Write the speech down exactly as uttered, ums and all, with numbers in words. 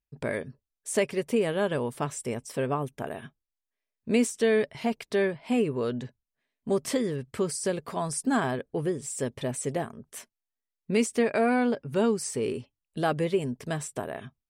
sekreterare och fastighetsförvaltare. mister Hector Haywood, motivpusselkonstnär och vicepresident. mister Earl Vosey, labyrintmästare.